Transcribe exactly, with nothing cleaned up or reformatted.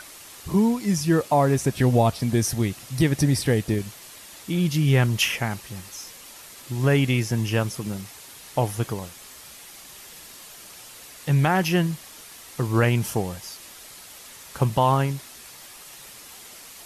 Who is your artist that you're watching this week? Give it to me straight, dude. E G M champions, ladies and gentlemen of the globe. Imagine a rainforest combined